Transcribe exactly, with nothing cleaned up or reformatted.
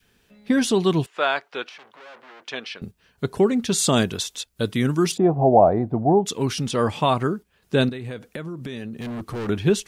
Here's a little fact that should grab your attention. According to scientists at the University of Hawaii, the world's oceans are hotter than they have ever been in recorded history.